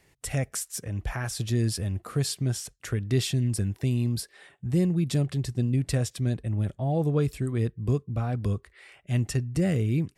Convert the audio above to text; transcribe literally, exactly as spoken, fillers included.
texts and passages and Christmas traditions and themes. Then we jumped into the New Testament and went all the way through it book by book. And today